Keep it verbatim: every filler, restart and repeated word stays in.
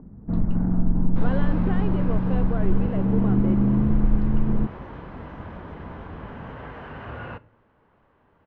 Valentine's Day for February be like woman birthday.